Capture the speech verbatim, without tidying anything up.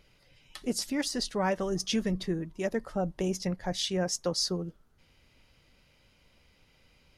Its fiercest rival is Juventude, the other club based in Caxias do Sul.